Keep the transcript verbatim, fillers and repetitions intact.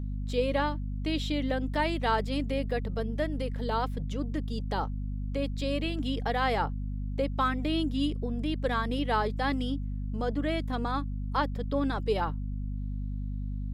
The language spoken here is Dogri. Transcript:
चेरा ते श्रीलंकाई राजें दे गठबंधन दे खलाफ जुद्ध कीता ते चेरें गी हराया, ते पांड्यें गी उं'दी परानी राजधानी मदुरै थमां हत्थ धोना पेआ।